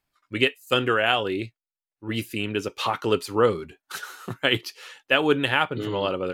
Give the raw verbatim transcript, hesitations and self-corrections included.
we get Thunder Alley rethemed as Apocalypse Road, right? That wouldn't happen mm. from a lot of other